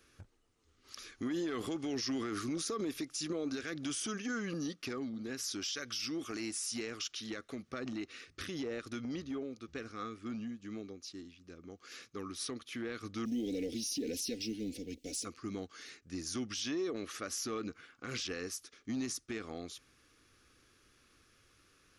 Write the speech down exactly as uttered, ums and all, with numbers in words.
Oui, rebonjour. Nous sommes effectivement en direct de ce lieu unique hein, où naissent chaque jour les cierges qui accompagnent les prières de millions de pèlerins venus du monde entier, évidemment, dans le sanctuaire de Lourdes. Alors ici, à la ciergerie, on ne fabrique pas simplement des objets, on façonne un geste, une espérance.